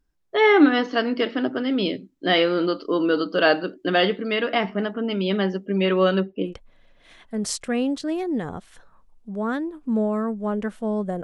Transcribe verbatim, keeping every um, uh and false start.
É, meu mestrado inteiro foi na pandemia. Né, eu, no- o meu doutorado, na verdade, o primeiro, é, foi na pandemia, mas o primeiro ano eu fiquei. And strangely enough, one more wonderful than